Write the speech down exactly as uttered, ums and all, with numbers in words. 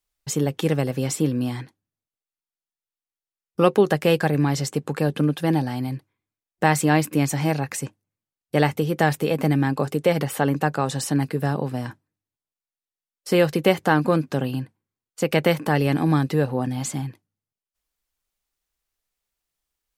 sillä kirveleviä silmiään. Lopulta keikarimaisesti pukeutunut venäläinen pääsi aistiensa herraksi ja lähti hitaasti etenemään kohti tehdassalin takaosassa näkyvää ovea. Se johti tehtaan konttoriin sekä tehtailijan omaan työhuoneeseen.